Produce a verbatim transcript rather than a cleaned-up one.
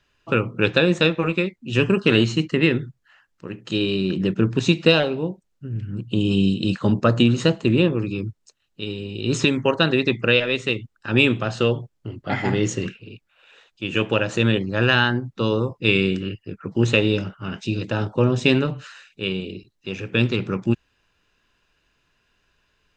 Pero, pero está bien, ¿sabes por qué? Yo creo que le hiciste bien, porque le propusiste algo mm, y, y compatibilizaste bien, porque eh, eso es importante, ¿viste? Pero hay a veces, a mí me pasó un par de Ajá, veces eh, que yo por hacerme el galán, todo, eh, le, le propuse ahí a, a la chica que estaban conociendo, eh, de repente le propuse